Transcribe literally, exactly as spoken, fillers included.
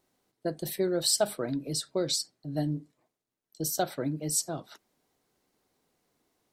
that the fear of suffering is worse than the suffering itself.